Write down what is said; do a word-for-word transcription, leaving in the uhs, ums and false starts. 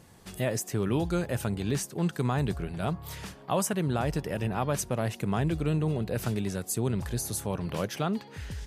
Er ist Theologe, Evangelist und Gemeindegründer. Außerdem leitet er den Arbeitsbereich Gemeindegründung und Evangelisation im Christusforum Deutschland.